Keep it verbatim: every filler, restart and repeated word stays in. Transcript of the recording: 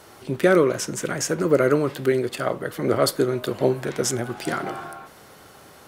piano lessons, and I said, no, but I don't want to bring a child back from the hospital into a home that doesn't have a piano.